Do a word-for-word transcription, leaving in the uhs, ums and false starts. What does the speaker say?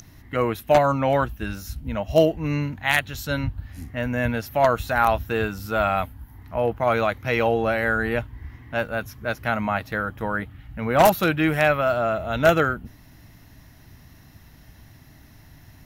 go as far north as, you know, Holton, Atchison, and then as far south as uh, oh, probably like Paola area. That, that's that's kind of my territory. And we also do have a, a, another